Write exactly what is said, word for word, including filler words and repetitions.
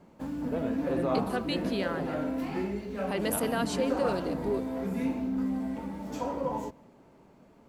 Değil mi? E tabii ki yani. Hayır, mesela şey de öyle. Bu